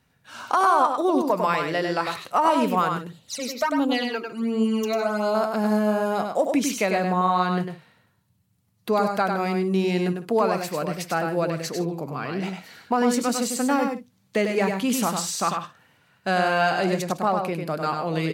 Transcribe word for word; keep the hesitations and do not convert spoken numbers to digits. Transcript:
Aa, ulkomaille lähtö. Aivan. Siis tämmöinen mm, äh, opiskelemaan tuota noin niin puoleksi vuodeksi tai vuodeksi ulkomaille. Mä olin semmoisessa näyttelijäkisassa, äh, josta palkintona oli